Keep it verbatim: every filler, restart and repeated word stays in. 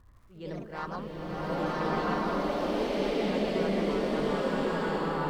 எனும் கிராமம்